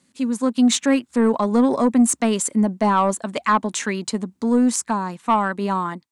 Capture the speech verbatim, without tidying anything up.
He was looking straight through a little open space in the boughs of the apple tree to the blue sky far beyond.